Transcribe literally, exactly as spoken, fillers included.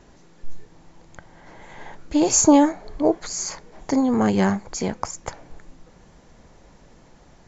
песня упс это не моя текст